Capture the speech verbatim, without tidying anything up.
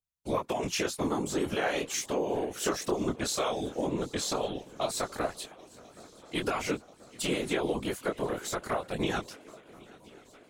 Платон честно нам заявляет, что все, что он написал, он написал о Сократе. И даже те диалоги, в которых Сократа нет,